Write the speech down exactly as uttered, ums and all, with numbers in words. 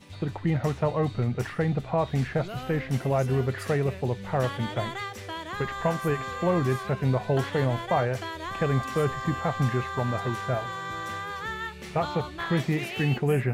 After the Queen Hotel opened, a train departing Chester Station collided with a trailer full of paraffin tanks, which promptly exploded, setting the whole train on fire, killing thirty-two passengers from the hotel. That's a pretty extreme collision.